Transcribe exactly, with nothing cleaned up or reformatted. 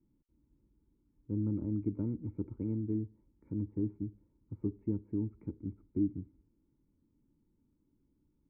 Wenn man einen Gedanken verdrängen will, kann es helfen, Assoziationsketten zu bilden.